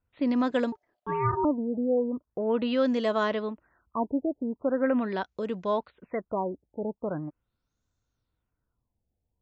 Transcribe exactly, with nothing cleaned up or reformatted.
സിനിമകളും ഉയർന്ന വീഡിയോയും ഓഡിയോ നിലവാരവും അധിക ഫീച്ചറുകളുമുള്ള ഒരു ബോക്സ് സെറ്റായി പുറത്തിറങ്ങും.